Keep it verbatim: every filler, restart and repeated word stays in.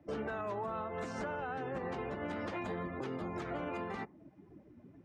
no upside.